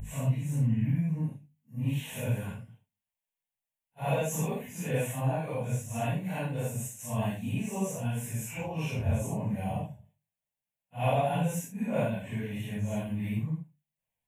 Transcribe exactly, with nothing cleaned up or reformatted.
von diesen Lügen nicht verwirren. Aber zurück zu der Frage, ob es sein kann, dass es zwar Jesus als historische Person gab, aber alles Übernatürliche in seinem Leben